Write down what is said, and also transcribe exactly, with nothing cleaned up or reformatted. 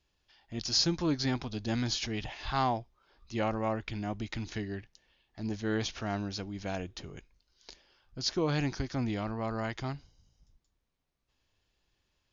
And it's a simple example to demonstrate how the auto router can now be configured and the various parameters that we've added to it. Let's go ahead and click on the auto router icon.